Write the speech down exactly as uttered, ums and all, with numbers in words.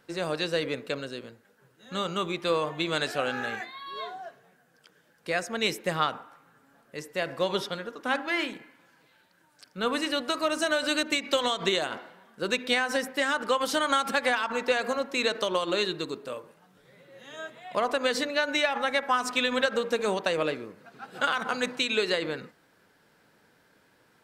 এই যে হজে যাইবেন কেমনে যাইবেন নবী তো বিমানে চড়েন নাই কিয়াস মানে ইজতিহাদ ইজতিহাদ গবেষণা এটা তো থাকবেই নবীজি যুদ্ধ করেছেন ওই যুগে তীর তলোয়ার দিয়া যদি কিয়াস ইজতিহাদ গবেষণা না থাকে আপনি তো এখনো তীরে তলোয়ার লয়ে যুদ্ধ করতে হবে ওরা তো মেশিন গান দিয়ে আপনাকে পাঁচ কিলোমিটার দূর থেকে হোতাই ফেলাইবে আর আপনি তীর লয়ে যাইবেন